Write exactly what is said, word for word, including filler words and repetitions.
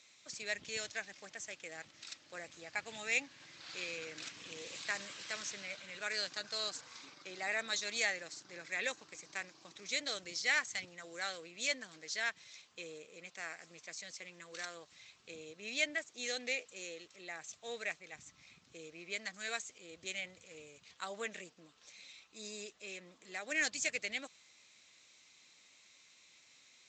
y ver qué otras respuestas hay que dar por aquí. Acá, como ven, eh, eh, están, estamos en el, en el barrio donde están todos, eh, la gran mayoría de los, de los realojos que se están construyendo, donde ya se han inaugurado viviendas, donde ya eh, en esta administración se han inaugurado eh, viviendas y donde eh, las obras de las eh, viviendas nuevas eh, vienen eh, a buen ritmo. Y eh, la buena noticia que tenemos